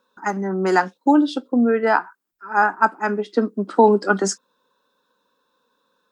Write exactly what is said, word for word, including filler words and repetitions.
eine melancholische Komödie äh, ab einem bestimmten Punkt und es